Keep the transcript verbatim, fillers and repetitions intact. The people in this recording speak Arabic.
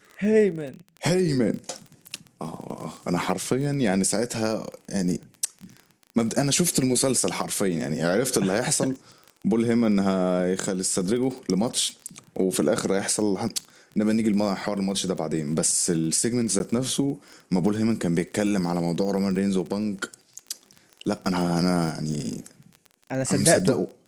هيمن. هيمن. اه انا حرفيا يعني ساعتها يعني مبد... انا شفت المسلسل حرفيا يعني عرفت اللي هيحصل. بول هيمن هيخلي يستدرجه لماتش وفي الاخر هيحصل ح- نبقى نيجي لما حوار الماتش ده بعدين. بس السيجمنت ذات نفسه ما بول هيمن كان بيتكلم على موضوع رومان رينز وبانك. لا انا انا يعني انا انا صدقته. مصدقه.